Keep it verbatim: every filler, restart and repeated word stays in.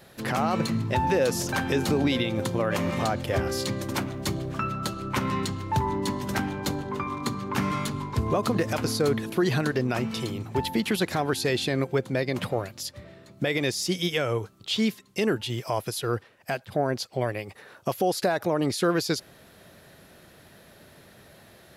Cobb, and this is the Leading Learning Podcast. Welcome to episode three hundred nineteen, which features a conversation with Megan Torrence. Megan is C E O, Chief Energy Officer at Torrence Learning, a full-stack learning services.